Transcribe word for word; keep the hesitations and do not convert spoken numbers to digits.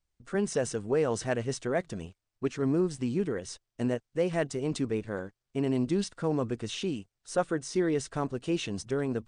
Princess of Wales had a hysterectomy, which removes the uterus, and that they had to intubate her in an induced coma because she suffered serious complications during the